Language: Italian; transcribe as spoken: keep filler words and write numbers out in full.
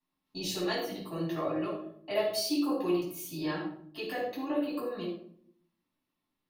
Il suo mezzo di controllo è la psicopolizia che cattura chi commette